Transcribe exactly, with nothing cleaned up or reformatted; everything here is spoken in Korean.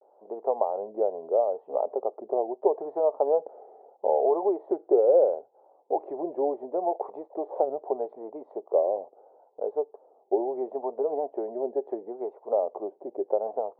분들이 더 많은 게 아닌가 좀 안타깝기도 하고, 또 어떻게 생각하면 어, 오르고 있을 때 뭐 기분 좋으신데 뭐 굳이 또 사연을 보내실 일이 있을까. 그래서 오르고 계신 분들은 그냥 조용히 혼자 즐기고 계시구나, 그럴 수도 있겠다는 생각